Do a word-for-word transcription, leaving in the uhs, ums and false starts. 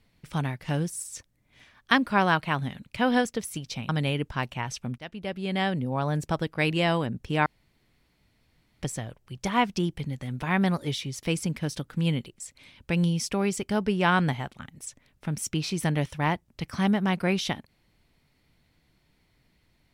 on our coasts. I'm Carlisle Calhoun, co-host of Sea Change, a nominated podcast from W W N O, New Orleans Public Radio, and P R. Episode, we dive deep into the environmental issues facing coastal communities, bringing you stories that go beyond the headlines, from species under threat to climate migration.